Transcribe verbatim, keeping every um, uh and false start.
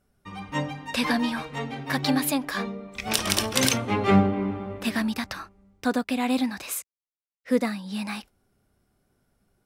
手紙を書きませんか？手紙だと届けられるのです。普段言えない